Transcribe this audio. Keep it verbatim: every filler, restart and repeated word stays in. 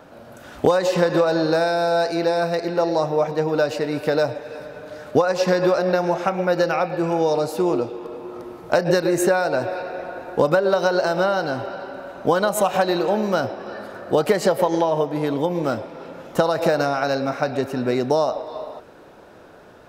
وأشهد أن لا إله إلا الله وحده لا شريك له وأشهد أن محمدًا عبده ورسوله أدى الرسالة وبلغ الأمانة ونصح للأمة وكشف الله به الغمة تركنا على المحجة البيضاء